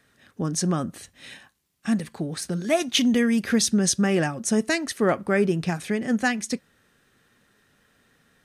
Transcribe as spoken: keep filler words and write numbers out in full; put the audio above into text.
once a month. And of course, the legendary Christmas mail out. So thanks for upgrading, Catherine, and thanks to